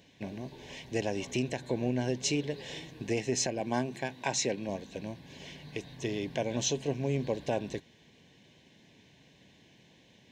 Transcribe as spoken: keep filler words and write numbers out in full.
¿no? De las distintas comunas de Chile, desde Salamanca hacia el norte, ¿no? Este, para nosotros es muy importante.